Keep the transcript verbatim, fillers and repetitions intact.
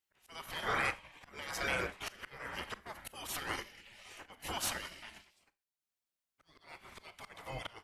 for the family of Nazanin. Pull through. Pull through. Point of order.